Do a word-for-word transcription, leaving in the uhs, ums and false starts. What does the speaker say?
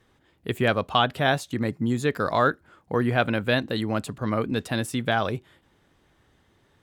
If you have a podcast, you make music or art, or you have an event that you want to promote in the Tennessee Valley,